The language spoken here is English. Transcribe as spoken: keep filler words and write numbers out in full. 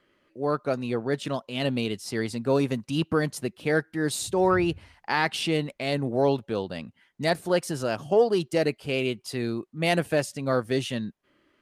work on the original animated series and go even deeper into the characters, story, action, and world building. Netflix is a wholly dedicated to manifesting our vision